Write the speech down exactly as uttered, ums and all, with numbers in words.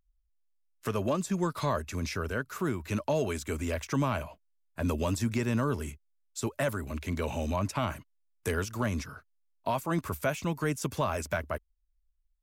For the ones who work hard to ensure their crew can always go the extra mile, and the ones who get in early so everyone can go home on time, there's Grainger, offering professional-grade supplies backed by